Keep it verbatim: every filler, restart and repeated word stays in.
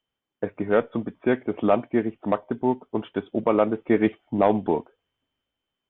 Es gehört zum Bezirk des Landgerichts Magdeburg und des Oberlandesgerichts Naumburg.